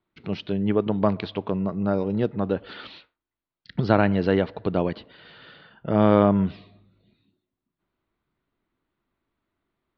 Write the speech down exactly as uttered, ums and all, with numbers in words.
Потому что ни в одном банке столько нет, надо заранее заявку подавать.